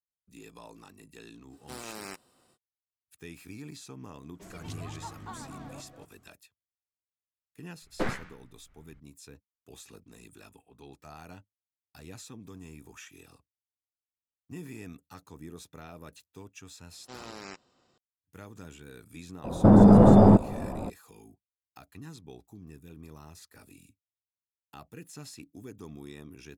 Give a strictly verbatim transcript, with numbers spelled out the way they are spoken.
dieval na nedeľnú omšu. V tej chvíli som mal nutkanie, že sa musím vyspovedať. Kňaz sa sadol do spovednice, poslednej vľavo od oltára, a ja som do nej vošiel. Neviem, ako vyrozprávať to, čo sa stalo. Pravda, že vyznal som sa zo svojich hriechov a kňaz bol ku mne veľmi láskavý. A predsa si uvedomujem, že